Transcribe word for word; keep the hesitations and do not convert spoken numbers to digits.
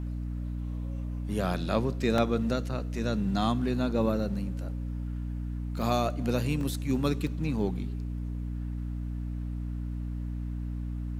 या अल्लाह वो तेरा बंदा था, तेरा नाम लेना गवारा नहीं था। कहा इब्राहिम उसकी उम्र कितनी होगी?